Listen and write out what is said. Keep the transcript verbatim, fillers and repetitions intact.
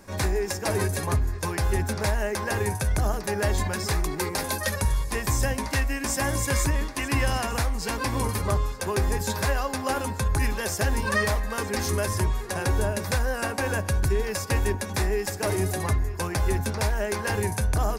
tez qayıtma, qoy getməklərin adiləşməsin. Getsən gedirsənsə sevgili yar, ancaq unutma, qoy heç xəyallarım bir də sənin yadına düşməsin. Hər dəfə belə tez gedib tez qayıtma, qoy getməklərin adiləşməsin.